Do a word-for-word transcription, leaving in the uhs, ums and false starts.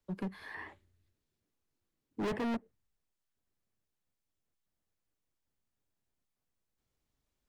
وكده. لكن